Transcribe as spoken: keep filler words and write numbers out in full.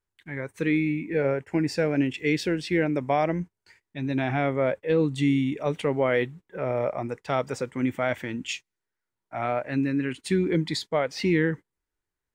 I got three uh, twenty-seven inch Acers here on the bottom, and then I have a L G ultra wide uh, on the top. That's a twenty-five inch, uh, and then there's two empty spots here